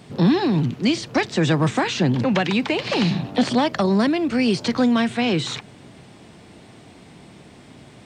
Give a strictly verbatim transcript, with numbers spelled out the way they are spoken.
Mmm, these spritzers are refreshing. What are you thinking? It's like a lemon breeze tickling my face.